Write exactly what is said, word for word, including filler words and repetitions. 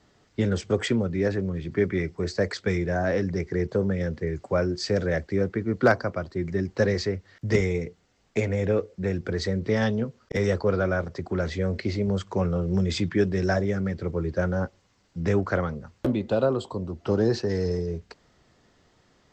Y en los próximos días el municipio de Piedecuesta expedirá el decreto mediante el cual se reactiva el pico y placa a partir del trece de enero del presente año, eh, de acuerdo a la articulación que hicimos con los municipios del área metropolitana de Bucaramanga. Invitar a los conductores eh,